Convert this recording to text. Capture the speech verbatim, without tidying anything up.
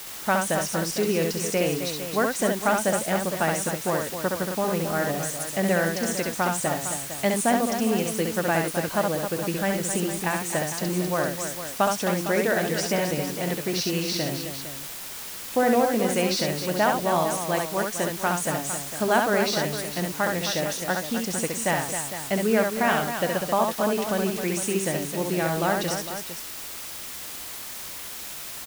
Process from studio to stage, works and process amplify support for performing artists and their artistic process, and simultaneously provides the public with behind-the-scenes access to new works, fostering greater understanding and appreciation. For an organization, without walls like Works and Process, collaborations and partnerships are key to success, and we are proud that the fall twenty twenty-three season will be our largest